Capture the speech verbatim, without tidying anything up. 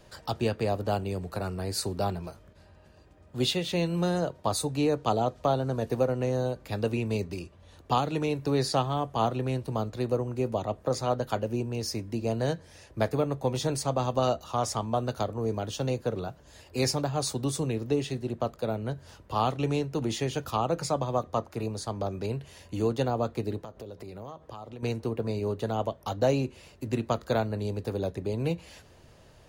අපි අපේ අවධානය යොමු කරන්නයි සූදානම. විශේෂයෙන්ම පසුගිය පළාත් පාලන මැතිවරණය කැඳවීමේදී පාර්ලිමේන්තුවේ සහ පාර්ලිමේන්තු මන්ත්‍රීවරුන්ගේ වරප්‍රසාද කඩවීමේ සිද්ධි ගැන මැතිවරණ කොමිෂන් සභාව හා සම්බන්ධ කරුණු විමර්ශනය කරලා ඒ සඳහා සුදුසු නිර්දේශ ඉදිරිපත් කරන්න පාර්ලිමේන්තු විශේෂ කාරක සභාවක් පත් කිරීම සම්බන්ධයෙන් යෝජනාවක් ඉදිරිපත් වෙලා තියෙනවා. පාර්ලිමේන්තුවට මේ යෝජනාව අදයි ඉදිරිපත් කරන්න නියමිත වෙලා තිබෙන්නේ.